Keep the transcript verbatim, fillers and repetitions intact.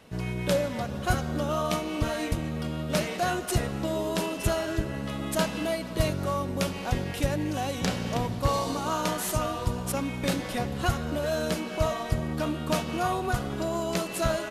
đôi mặt hắt long mây lời tao chết bù chân chắc nay để có muốn ăn khiến lấy ô có má sau xăm pin khẹt hắt nương po cầm cột ngâu mắt